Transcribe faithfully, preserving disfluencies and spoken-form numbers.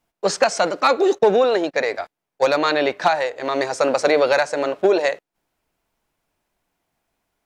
उसका सदका कोई कबूल नहीं करेगा। उलमा ने लिखा है, इमाम हसन बसरी वगैरह से मनकूल है